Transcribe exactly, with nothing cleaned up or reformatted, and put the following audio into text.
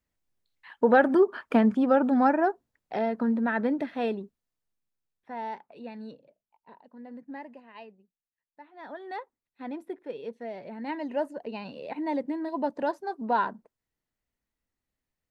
وبرضو كان في برضو مرة آه كنت مع بنت خالي. ف يعني آه، كنا بنتمرجح عادي. فاحنا قلنا هنمسك في, في هنعمل راس، يعني احنا الاتنين نخبط راسنا في بعض.